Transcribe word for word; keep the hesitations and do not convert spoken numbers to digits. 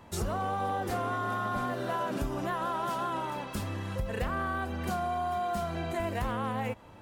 Solo alla luna racconterai